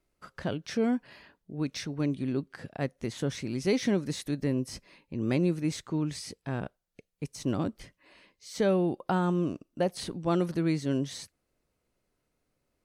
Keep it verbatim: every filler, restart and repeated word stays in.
culture, which when you look at the socialization of the students in many of these schools, uh, it's not. So um, that's one of the reasons